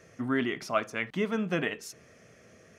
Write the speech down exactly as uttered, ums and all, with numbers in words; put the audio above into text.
Really exciting. Given that it's